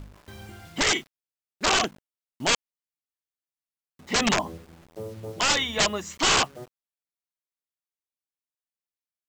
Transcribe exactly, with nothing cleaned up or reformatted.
Hey! No! Ma! Tenma! I am star!